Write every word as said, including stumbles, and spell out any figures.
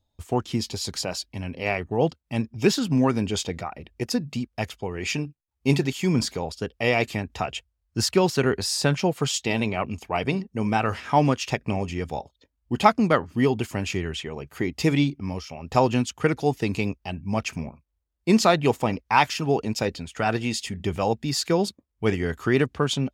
The Four Keys to Success in an A I World. And this is more than just a guide. It's a deep exploration into the human skills that A I can't touch, the skills that are essential for standing out and thriving, no matter how much technology evolves. We're talking about real differentiators here, like creativity, emotional intelligence, critical thinking, and much more. Inside, you'll find actionable insights and strategies to develop these skills, whether you're a creative person,